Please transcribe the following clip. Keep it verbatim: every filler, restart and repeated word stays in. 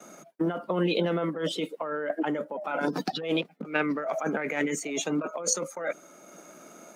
not only in a membership or ano po, parang joining a member of an organization, but also for